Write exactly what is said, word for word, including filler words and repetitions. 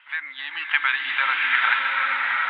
من قبل إدارة المهرة.